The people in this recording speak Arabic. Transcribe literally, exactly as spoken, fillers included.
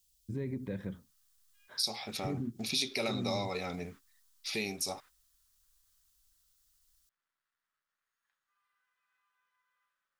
زي جبت اخرها. صح هي فعلا، دي مفيش الكلام ده هي اه يعني. فين صح.